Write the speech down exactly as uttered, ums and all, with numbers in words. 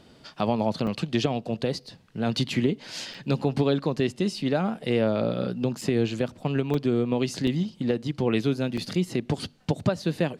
Avant de rentrer dans le truc, déjà on conteste l'intitulé. Donc on pourrait le contester celui-là. Et euh, donc c'est, je vais reprendre le mot de Maurice Lévy. Il a dit pour les autres industries, c'est pour pour pas se faire